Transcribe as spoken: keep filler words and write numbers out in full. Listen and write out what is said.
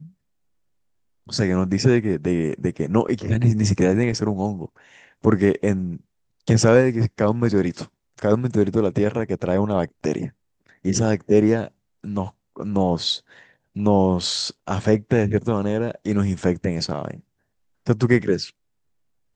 O sea, que nos dice de que, de, de que no, y que ni, ni siquiera tiene que ser un hongo. Porque en, quién sabe de que cae un meteorito, cae un meteorito de la Tierra que trae una bacteria. Y esa bacteria nos, nos, nos afecta de cierta manera y nos infecta en esa vaina. Entonces, ¿tú qué crees?